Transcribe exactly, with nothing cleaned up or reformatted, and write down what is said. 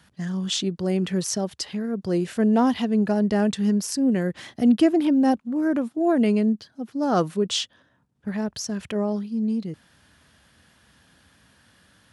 Now she blamed herself terribly for not having gone down to him sooner and given him that word of warning and of love which perhaps after all he needed.